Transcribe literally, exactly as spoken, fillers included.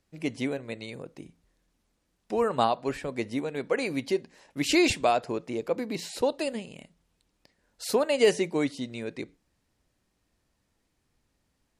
ان کے جیون میں نہیں ہوتی. پورن مہاپرشوں کے جیون میں بڑی وچت وشیش بات ہوتی ہے, کبھی بھی سوتے نہیں ہیں. سونے جیسی کوئی چیز نہیں ہوتی.